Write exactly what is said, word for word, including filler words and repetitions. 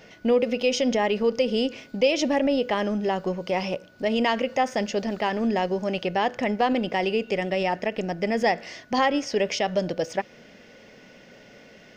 Notification जारी होते ही देश भर में ये कानून लागू हो गया है। वहीं नागरिकता संशोधन कानून लागू होने के बाद खंडवा में निकाली गई तिरंगा यात्रा के मद्देनजर भारी सुरक्षा बंदोबस्त रखा।